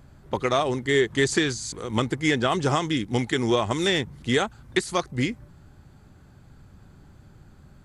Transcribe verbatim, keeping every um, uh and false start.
पकड़ा, उनके केसेस मंतकी अंजाम जहां भी मुमकिन हुआ हमने किया। इस वक्त भी